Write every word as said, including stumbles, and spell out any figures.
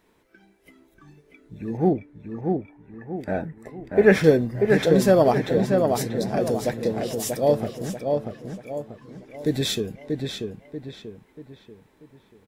Juhu, juhu, juhu. Ja. Bitteschön, bitteschön. Ich selber machen, ich selber machen. Alter, sagt der nichts drauf hat, ne? Drauf hat, ne? Drauf hat, ne? Bitteschön, bitteschön, bitteschön, bitteschön, bitteschön.